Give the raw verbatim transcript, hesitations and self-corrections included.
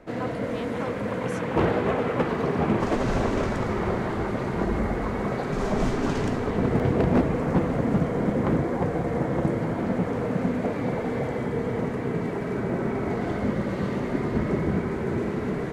How can we help